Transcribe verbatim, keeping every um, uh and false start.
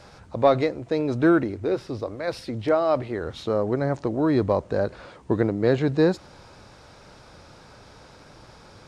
about getting things dirty. This is a messy job here, so we don't have to worry about that. We're going to measure this.